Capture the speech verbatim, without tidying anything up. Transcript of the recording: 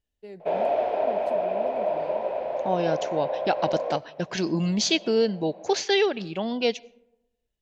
네, 멤버들은 혹시 모르는 거예요? 어, 야, 좋아. 야, 아, 맞다. 야, 그리고 음식은 뭐 코스 요리 이런 게